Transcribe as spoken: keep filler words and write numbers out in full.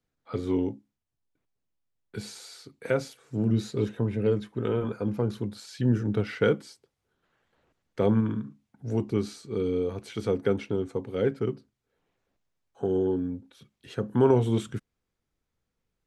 Also, es erst wurde es also, ich kann mich noch relativ gut erinnern, anfangs wurde es ziemlich unterschätzt. Dann wurde es äh, hat sich das halt ganz schnell verbreitet und ich habe immer noch so das Gefühl